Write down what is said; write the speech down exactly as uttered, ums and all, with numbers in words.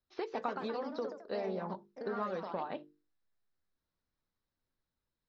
약간 이런 쪽의 영, 음악을 좋아해?